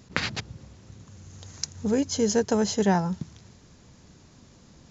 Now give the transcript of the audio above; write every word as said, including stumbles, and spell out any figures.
выйти из этого сериала